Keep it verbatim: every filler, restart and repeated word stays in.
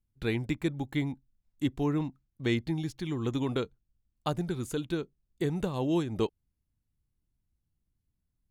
Train ticket booking ഇപ്പോഴും waiting ലിസ്റ്റിൽ ഉള്ളതുകൊണ്ട് അതിന്റെ റിസൽട്ട് എന്താവോ എന്തോ.